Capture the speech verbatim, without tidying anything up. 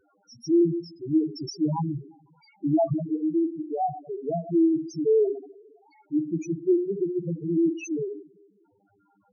Здесь вместе с вами я благодарю Тебя, я верю в Тебя, и хочу, что ты будешь это